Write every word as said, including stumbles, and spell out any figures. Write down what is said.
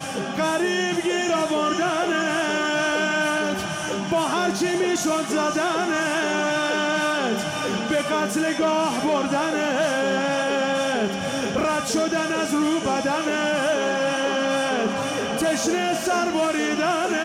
قریب گیر آوردنت با هرچی میشد زدنت، به قتلگاه بردنت، رد شدن از رو بدنت، تشنه سر بریدنت.